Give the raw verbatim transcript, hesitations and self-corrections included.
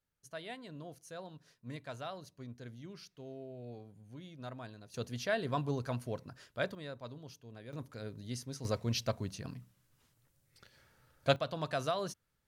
состояние, но в целом мне казалось по интервью, что вы нормально на все отвечали, и вам было комфортно. Поэтому я подумал, что, наверное, есть смысл закончить такой темой. Как потом оказалось,